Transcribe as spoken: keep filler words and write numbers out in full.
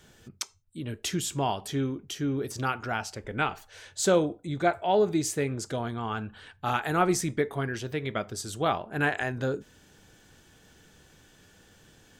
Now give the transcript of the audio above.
you know, too small, too, too, it's not drastic enough. So you've got all of these things going on. Uh, and obviously Bitcoiners are thinking about this as well. And I, and the,